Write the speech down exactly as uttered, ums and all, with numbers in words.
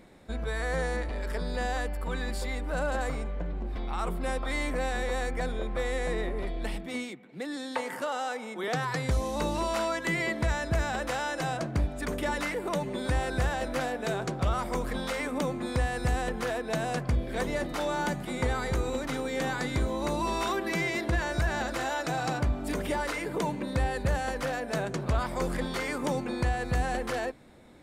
خلات كل شي باين، عرفنا بيها يا قلبي الحبيب من اللي خاين. ويا عيوني لا لا لا لا تبكي عليهم، لا لا لا لا راحوا خليهم، لا لا لا لا غالية دموعك يا عيوني. ويا عيوني لا لا لا لا تبكي عليهم، لا لا لا لا راحوا خليهم، لا لا لا